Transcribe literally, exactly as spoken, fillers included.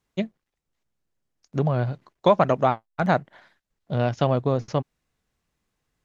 nhé. Đúng rồi, có phần độc đoán thật. Ờ, xong rồi cô xong